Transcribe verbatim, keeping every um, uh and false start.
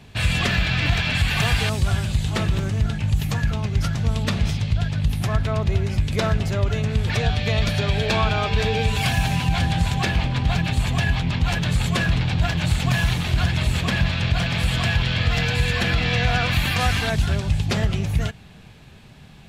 Fuck your life covered in, fuck all his clones. Fuck all these gun-toting, hip gangster wannabes. Yeah, fuck retro anything.